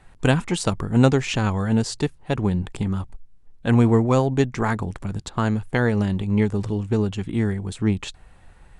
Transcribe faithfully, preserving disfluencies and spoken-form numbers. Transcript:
But after supper another shower and a stiff headwind came up, and we were well bedraggled by the time a ferry landing near the little village of Erie was reached.